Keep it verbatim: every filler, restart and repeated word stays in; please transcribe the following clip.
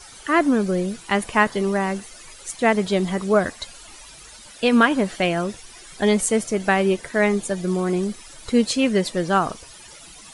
Admirably as Captain Ragg's stratagem had worked, it might have failed, unassisted by the occurrence of the morning, to achieve this result.